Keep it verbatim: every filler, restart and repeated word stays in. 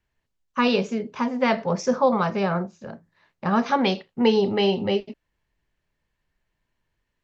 他也是他是在博士后嘛这样子，然后他每每每每